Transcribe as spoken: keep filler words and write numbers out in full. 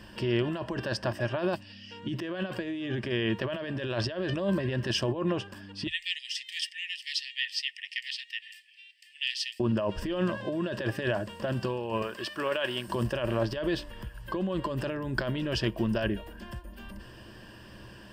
que una puerta está cerrada y te van a pedir que te van a vender las llaves, ¿no? Mediante sobornos. Sin embargo, si tú exploras vas a ver siempre que vas a tener una segunda opción o una tercera, tanto explorar y encontrar las llaves como encontrar un camino secundario.